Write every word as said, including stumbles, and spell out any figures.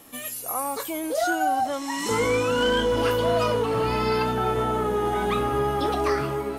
Talking to the moon.